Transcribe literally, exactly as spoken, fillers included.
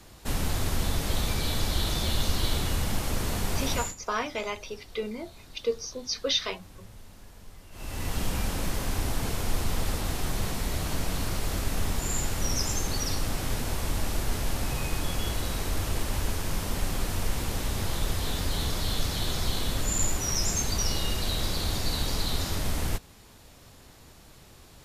Sich auf zwei relativ dünne Stützen zu beschränken.